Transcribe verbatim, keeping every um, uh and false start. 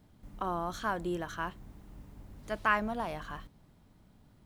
อ๋อข่าวดีเหรอคะจะตายเมื่อไหร่อะคะ